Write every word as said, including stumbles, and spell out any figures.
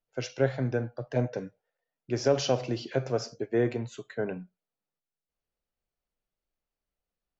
versprechenden Patenten gesellschaftlich etwas bewegen zu können.